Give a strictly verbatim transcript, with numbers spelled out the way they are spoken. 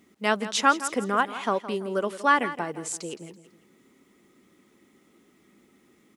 Now the chumps could not help being a little flattered by this statement.